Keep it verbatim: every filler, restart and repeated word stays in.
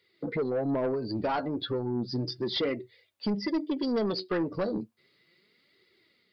your lawnmowers and gardening tools into the shed, consider giving them a spring clean.